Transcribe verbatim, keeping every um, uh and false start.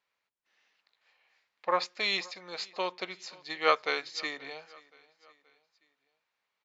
простые истины сто тридцать девятая серия